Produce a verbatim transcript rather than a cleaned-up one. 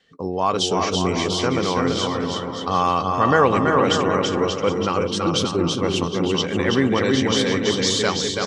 a lot of social media seminars, uh, primarily restaurants, but not exclusively restaurant tours, and everyone, as you say, was selling.